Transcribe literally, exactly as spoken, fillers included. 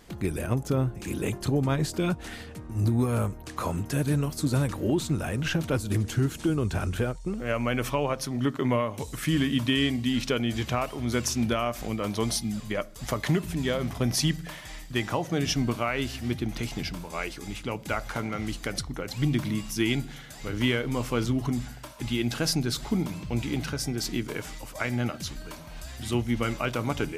gelernter Elektromeister. Nur kommt er denn noch zu seiner großen Leidenschaft, also dem Tüfteln und Handwerken? Ja, meine Frau hat zum Glück immer viele Ideen, die ich dann in die Tat umsetzen darf. Und ansonsten, wir verknüpfen ja im Prinzip den kaufmännischen Bereich mit dem technischen Bereich. Und ich glaube, da kann man mich ganz gut als Bindeglied sehen, weil wir ja immer versuchen, die Interessen des Kunden und die Interessen des E W F auf einen Nenner zu bringen. So wie beim alter Mathelehrer.